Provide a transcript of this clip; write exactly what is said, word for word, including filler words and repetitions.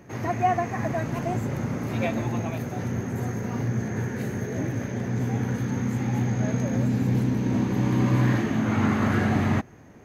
Cadê a da cabeça? Fica aí que eu vou contar mais tarde.